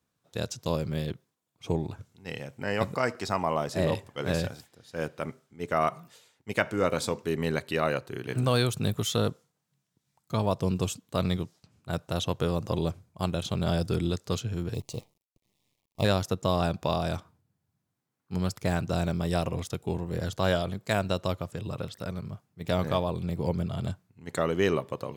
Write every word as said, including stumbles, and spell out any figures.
tiedät, se toimii sulle. Niin, että ne ei ole kaikki samanlaisia loppupelissä. Se, että mikä, mikä pyörä sopii millekin ajotyylille. No just niin kuin se kava tuntuisi, tai niin kuin näyttää sopivan tolle Anderssonin ajotyylille tosi hyvin. Itse ajaa sitä taaempaa ja mun mielestä kääntää enemmän jarruista kurvia ja sitä ajaa, niin kääntää takafillarista enemmän, mikä on niin. Kavalle niin kuin ominainen. Mikä oli Villapotolla